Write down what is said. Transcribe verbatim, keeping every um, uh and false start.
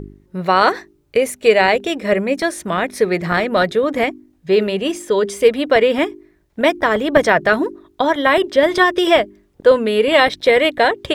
वाह! इस किराए के घर में जो स्मार्ट सुविधाएँ मौजूद हैं, वे मेरी सोच से भी परे हैं। मैं ताली बजाता हूँ और लाइट जल जाती है, तो मेरे आश्चर्य का